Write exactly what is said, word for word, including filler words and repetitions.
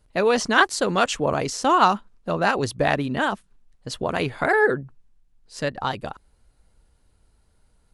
It was not so much what I saw, though that was bad enough, as what I heard, said Iga.